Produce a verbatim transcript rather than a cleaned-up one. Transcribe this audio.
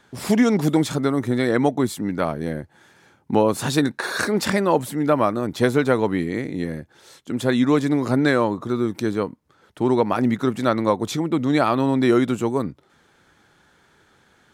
후륜 구동차들은 굉장히 애먹고 있습니다. 예. 뭐 사실 큰 차이는 없습니다만은 제설 작업이 예. 좀 잘 이루어지는 것 같네요. 그래도 이렇게 저 도로가 많이 미끄럽지는 않은 것 같고 지금 또 눈이 안 오는데 여의도 쪽은